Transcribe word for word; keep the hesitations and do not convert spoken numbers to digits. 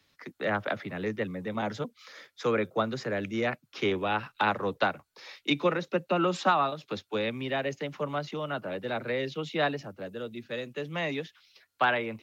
a, a finales del mes de marzo, sobre cuándo será el día que va a rotar. Y con respecto a los sábados, pues pueden mirar esta información a través de las redes sociales, a través de los diferentes medios, para identificar